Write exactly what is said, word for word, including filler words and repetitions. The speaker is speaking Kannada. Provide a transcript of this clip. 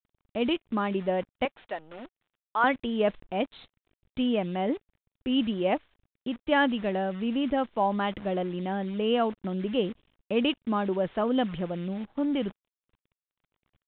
ಎಡಿಟ್ ಮಾಡಿದ ಟೆಕ್ಸ್ಟ್ ಅನ್ನು ಆರ್.ಟಿ.ಎಫ್.ಎಚ್, ಟಿ.ಎಮ್.ಎಲ್, ಪಿ.ಡಿ.ಎಫ್ ಇತ್ಯಾದಿಗಳ ವಿವಿಧ ಫಾರ್ಮ್ಯಾಟ್‌ಗಳಲ್ಲಿನ ಲೇಔಟ್‌ನೊಂದಿಗೆ ಎಡಿಟ್ ಮಾಡುವ ಸೌಲಭ್ಯವನ್ನು ಹೊಂದಿರುತ್ತದೆ.